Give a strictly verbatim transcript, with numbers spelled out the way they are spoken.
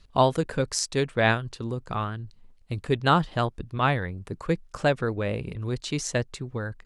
All the cooks stood round to look on, and could not help admiring the quick, clever way in which he set to work